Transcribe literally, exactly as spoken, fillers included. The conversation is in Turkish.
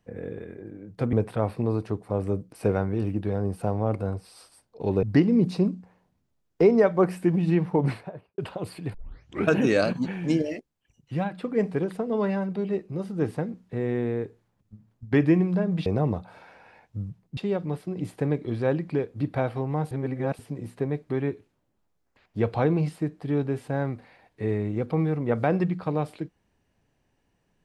Ee, tabii etrafımda da çok fazla seven ve ilgi duyan insan var dans olayı. Benim için en yapmak istemeyeceğim hobi belki de dans filmi. Hadi ya. Ni- Niye? Ya çok enteresan ama yani böyle nasıl desem ee, bedenimden bir şey ama bir şey yapmasını istemek, özellikle bir performans gelsin istemek, böyle yapay mı hissettiriyor desem, ee, yapamıyorum. Ya ben de bir kalaslık